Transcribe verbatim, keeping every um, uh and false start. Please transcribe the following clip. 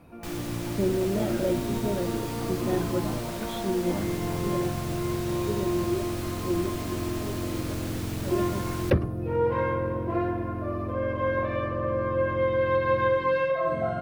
hanyuma abagize bazahora bashimira kubera kuboneye